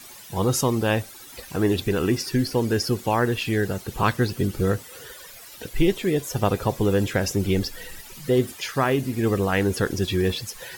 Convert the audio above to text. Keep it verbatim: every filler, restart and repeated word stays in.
on a Sunday. I mean, there's been at least two Sundays so far this year that the Packers have been poor. The Patriots have had a couple of interesting games. They've tried to get over the line in certain situations.